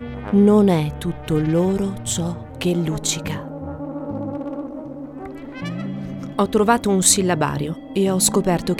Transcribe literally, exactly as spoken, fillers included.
non è tutto l'oro ciò che luccica. Ho trovato un sillabario e ho scoperto che